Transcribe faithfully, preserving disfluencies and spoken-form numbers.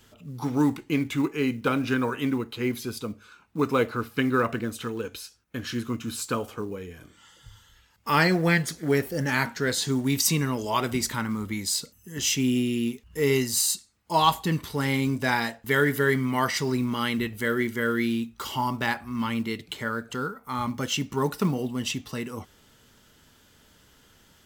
group into a dungeon or into a cave system with like her finger up against her lips, and she's going to stealth her way in. I went with an actress who we've seen in a lot of these kind of movies. She is often playing that very, very martially minded, very, very combat minded character. Um, but she broke the mold when she played